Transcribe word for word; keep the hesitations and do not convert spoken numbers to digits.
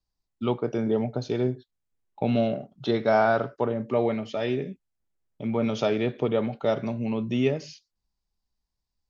lo que tendríamos que hacer es como llegar, por ejemplo, a Buenos Aires. En Buenos Aires podríamos quedarnos unos días